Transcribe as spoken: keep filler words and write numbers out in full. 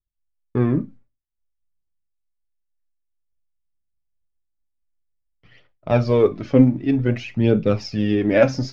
Mhm. Also von Ihnen wünsche ich mir, dass Sie im ersten